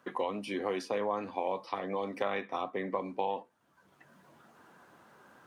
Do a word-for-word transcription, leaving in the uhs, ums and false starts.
趕住去西灣河泰安街打乒乓波